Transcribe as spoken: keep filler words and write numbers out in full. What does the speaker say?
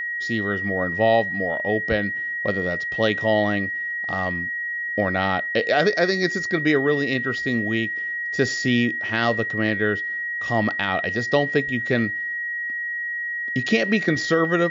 receivers more involved, more open, whether that's play calling um, or not. I, th- I think it's, it's going to be a really interesting week to see how the Commanders come out. I just don't think you can, you can't be conservative